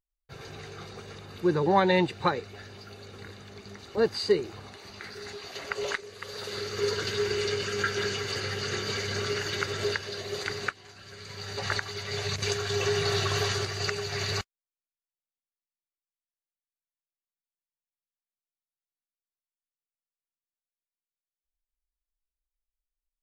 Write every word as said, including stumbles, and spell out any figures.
with a one inch pipe. Let's see.